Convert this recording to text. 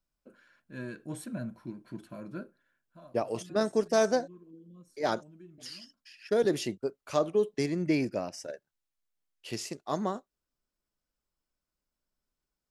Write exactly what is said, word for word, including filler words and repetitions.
E, Osimhen kur, kurtardı. Ha, Ya Osimhen'e Osimhen destek kurtardı. olur olmaz Ya onu bilmiyorum ş- ama şöyle bir şey. Kadro derin değil Galatasaray'da. Kesin ama